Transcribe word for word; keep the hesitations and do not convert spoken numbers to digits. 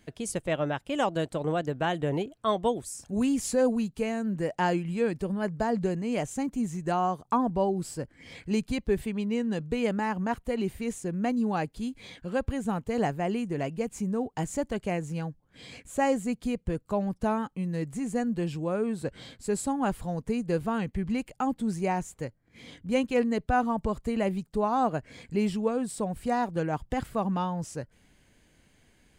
qui se fait remarquer lors d'un tournoi de balle donnée en Beauce. Oui, ce week-end a eu lieu un tournoi de balle donnée à Saint-Isidore, en Beauce. L'équipe féminine B M R Martel et Fils Maniwaki représentait la vallée de la Gatineau à cette occasion. seize équipes comptant une dizaine de joueuses se sont affrontées devant un public enthousiaste. Bien qu'elles n'aient pas remporté la victoire, les joueuses sont fières de leur performance.